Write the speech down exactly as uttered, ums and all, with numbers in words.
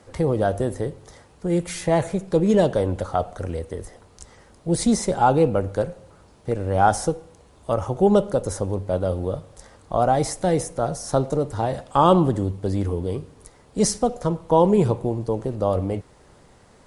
इकट्ठे हो जाते थे तो एक शेख कबीला का इंतखाब कर लेते थे। उसी से आगे बढ़कर फिर रियासत और हुकूमत का तसव्वुर पैदा हुआ और आहिस्ता आहिस्ता सल्तनत हाय आम वजूद पजीर हो गई। इस वक्त हम कौमी हुकूमतों के दौर में